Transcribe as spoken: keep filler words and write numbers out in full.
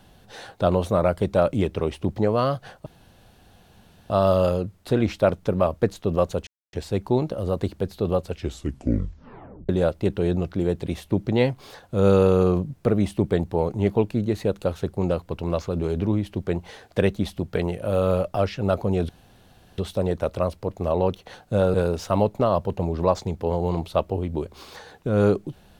Tá nosná raketa je trojstupňová. A celý štart trvá päťstodvadsaťšesť sekúnd a za tých päťstodvadsaťšesť sekúnd tieto jednotlivé tri stupne. Prvý stupeň po niekoľkých desiatkách sekundách, potom nasleduje druhý stupeň, tretí stupeň, až nakoniec dostane tá transportná loď samotná a potom už vlastným pohonom sa pohybuje.